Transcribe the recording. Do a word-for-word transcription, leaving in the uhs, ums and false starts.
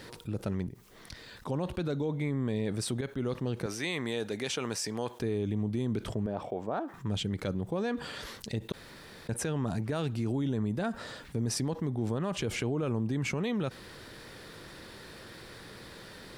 לתלמידים. עקרונות פדגוגיים וסוגי פעילויות מרכזיים, יהיה דגש על משימות לימודיים בתחומי החובה, מה שמיקדנו קודם, ייצר מאגר גירוי למידה ומשימות מגוונות שיאפשרו ללומדים שונים